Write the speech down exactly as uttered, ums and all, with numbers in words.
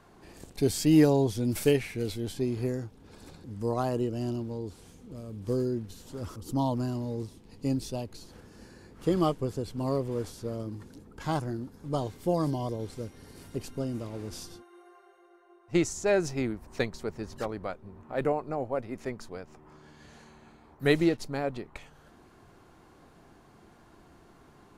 to seals and fish, as you see here. A variety of animals, uh, birds, uh, small mammals, insects. Came up with this marvelous um, pattern, well, four models that explained all this. He says he thinks with his belly button. I don't know what he thinks with. Maybe it's magic.